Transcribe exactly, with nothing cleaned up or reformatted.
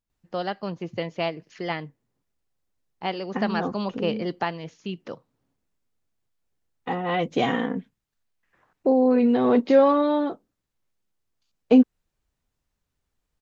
toda la consistencia del flan. A él le gusta Ah, más como ok. que el panecito. Ah, ya. Uy, no, yo